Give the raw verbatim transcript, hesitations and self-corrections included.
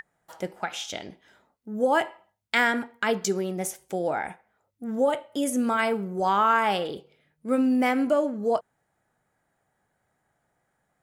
the question, what am I doing this for? What is my why? Remember what